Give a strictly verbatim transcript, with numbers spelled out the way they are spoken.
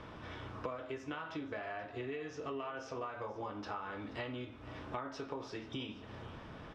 But it's not too bad. It is a lot of saliva at one time, and you aren't supposed to eat